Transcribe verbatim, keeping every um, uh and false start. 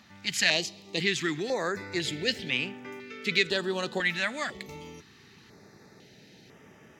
It says that his reward is with me to give to everyone according to their work.